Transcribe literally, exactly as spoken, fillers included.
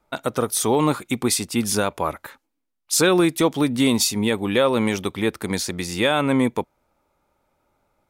на аттракционах и посетить зоопарк. Целый теплый день семья гуляла между клетками с обезьянами,